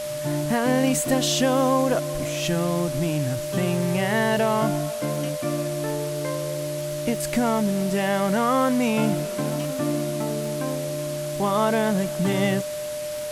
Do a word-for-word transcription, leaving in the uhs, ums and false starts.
At least I showed up, you showed me nothing at all. It's coming down on me, water like mist.